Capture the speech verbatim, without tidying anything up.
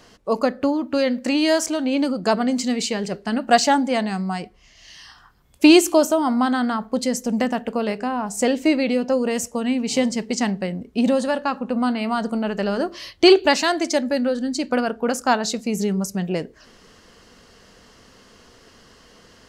ఒక two two and three ఇయర్స్లో నేను గమనించిన విషయాలు చెప్తాను. ప్రశాంతి అనే అమ్మాయి ఫీజు కోసం అమ్మ నాన్న అప్పు చేస్తుంటే తట్టుకోలేక సెల్ఫీ వీడియోతో ఊరేసుకొని విషయం చెప్పి చనిపోయింది. ఈ రోజు వరకు ఆ కుటుంబాన్ని ఏం ఆదుకున్నారో తెలియదు. టిల్ ప్రశాంతి చనిపోయిన రోజు నుంచి ఇప్పటి వరకు కూడా స్కాలర్షిప్ ఫీజు రీయింబర్స్మెంట్ లేదు.